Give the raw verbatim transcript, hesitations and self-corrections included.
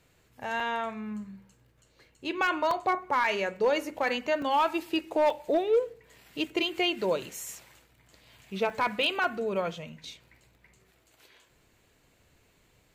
Um, e mamão papaya, dois reais e quarenta e nove centavos, ficou um real e trinta e dois centavos. E já tá bem maduro, ó, gente.